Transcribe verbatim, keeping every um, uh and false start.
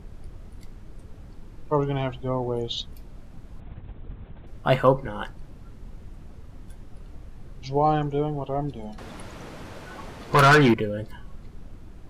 Probably gonna have to go a ways. I hope not. Which is why I'm doing what I'm doing. What are you doing?